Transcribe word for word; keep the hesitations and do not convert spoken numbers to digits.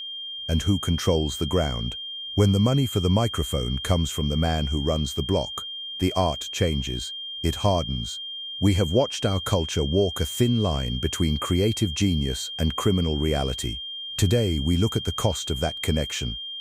And who controls the ground? When the money for the microphone comes from the man who runs the block, the art changes, it hardens. We have watched our culture walk a thin line between creative genius and criminal reality. Today, we look at the cost of that connection.